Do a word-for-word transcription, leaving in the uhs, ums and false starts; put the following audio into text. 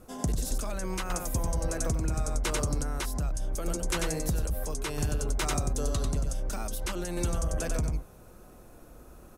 Bitches calling my phone like I'm locked up non-stop. Front on the plane to the fucking helicopter, yeah. Cops pulling up like I'm